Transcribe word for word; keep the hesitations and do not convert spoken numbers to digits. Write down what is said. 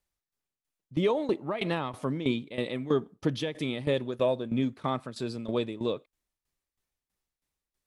The only right now for me, and, and we're projecting ahead with all the new conferences and the way they look.